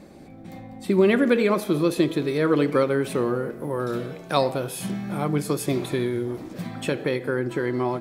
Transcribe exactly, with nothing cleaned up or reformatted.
See, when everybody else was listening to the Everly Brothers or, or Elvis, I was listening to Chet Baker and Jerry Mulligan.